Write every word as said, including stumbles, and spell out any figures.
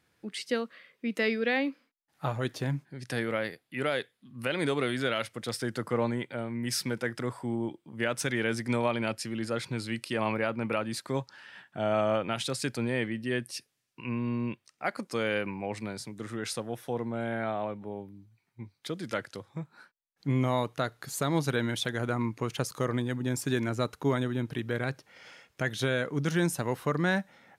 učiteľ. Vítaj, Juraj. Ahojte. Vítaj, Juraj. Juraj, veľmi dobre vyzeráš počas tejto korony. My sme tak trochu viacerí rezignovali na civilizačné zvyky. Ja mám riadne bradisko. Našťastie to nie je vidieť. Ako to je možné? Udržuješ sa vo forme, alebo čo ty takto? No tak samozrejme, však hádam, počas korony nebudem sedieť na zadku a nebudem priberať. Takže udržujem sa vo forme.